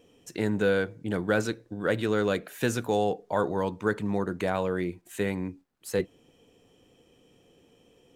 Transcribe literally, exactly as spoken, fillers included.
in the, you know, res regular like physical art world, brick and mortar gallery thing, say